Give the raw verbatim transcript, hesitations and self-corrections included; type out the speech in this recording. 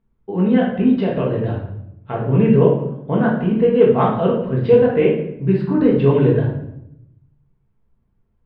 ᱩᱱᱤᱭᱟᱜ ᱛᱤ ᱪᱟᱴᱚᱜ ᱞᱮᱫᱟ ᱟᱨ ᱩᱱᱤ ᱫᱚ ᱚᱱᱟ ᱛᱤ ᱛᱮᱜᱮ ᱵᱟᱝ ᱟᱹᱨᱩᱵ ᱯᱷᱟᱨᱪᱟ ᱠᱟᱛᱮ ᱵᱤᱥᱠᱩᱴ ᱮ ᱡᱚᱢ ᱞᱮᱫᱟ ᱾